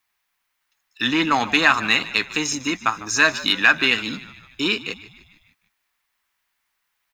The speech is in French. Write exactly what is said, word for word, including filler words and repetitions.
L'élan béarnais est présidé par Xavier Labeyrie et